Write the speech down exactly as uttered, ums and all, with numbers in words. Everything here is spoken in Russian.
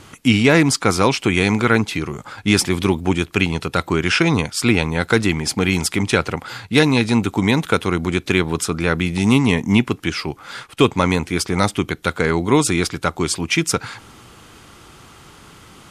И я им сказал, что я им гарантирую, если вдруг будет принято такое решение, слияние Академии с Мариинским театром, я ни один документ, который будет требоваться для объединения, не подпишу. В тот момент, если наступит такая угроза, если такое случится...